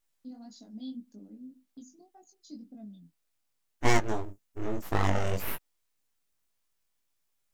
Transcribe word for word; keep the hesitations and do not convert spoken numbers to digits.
Relaxamento, isso não faz sentido pra mim. Uhum, não faz.